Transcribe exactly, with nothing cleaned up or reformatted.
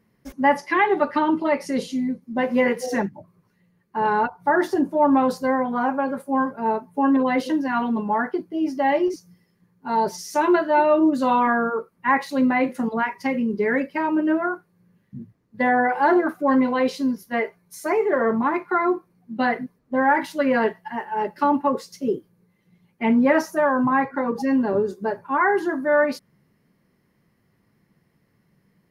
That's kind of a complex issue, but yet it's simple. Uh, first and foremost, there are a lot of other form, uh, formulations out on the market these days. Uh, some of those are actually made from lactating dairy cow manure. There are other formulations that say they're a microbe, but they're actually a, a, a compost tea. And yes, there are microbes in those, but ours are very